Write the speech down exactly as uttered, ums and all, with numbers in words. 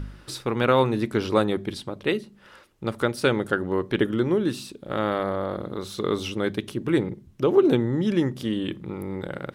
Сформировало мне дикое желание его пересмотреть, но в конце мы как бы переглянулись э, с, с женой, такие, блин, довольно миленький, э,